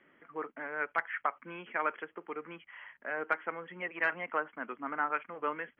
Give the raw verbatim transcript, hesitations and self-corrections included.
tak špatných, ale přesto podobných, tak samozřejmě výrazně klesne. To znamená, začnou velmi